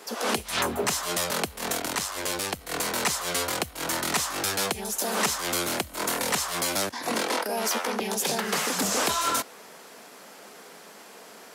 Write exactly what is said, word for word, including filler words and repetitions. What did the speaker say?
Nails done. Girls with their nails done.